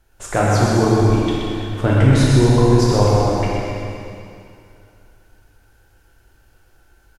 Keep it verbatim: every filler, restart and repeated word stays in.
Das ganze Ruhrgebiet, von Duisburg bis Dortmund.